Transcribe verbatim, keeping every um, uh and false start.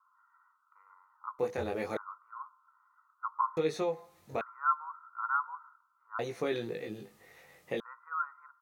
apuesta en la mejora continua. Nos pasó eso, validamos, ganamos, y ahí fue el, el, el deseo de decir,